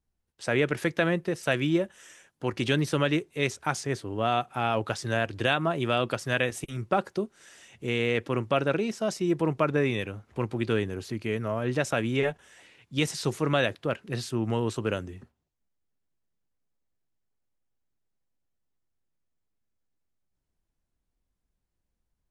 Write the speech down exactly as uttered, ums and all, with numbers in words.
Sabía perfectamente, sabía, porque Johnny Somali es, hace eso, va a ocasionar drama y va a ocasionar ese impacto eh, por un par de risas y por un par de dinero, por un poquito de dinero. Así que no, él ya sabía y esa es su forma de actuar, ese es su modus operandi.